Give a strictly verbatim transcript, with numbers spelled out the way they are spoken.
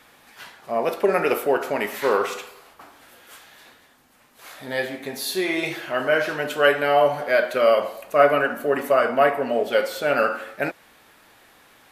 Uh, let's put it under the four twenty first. And as you can see, our measurements right now at uh, five hundred forty-five micromoles at center. And